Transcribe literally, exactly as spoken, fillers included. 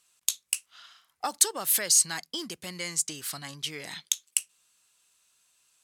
October first na Independence Day for Nigeria.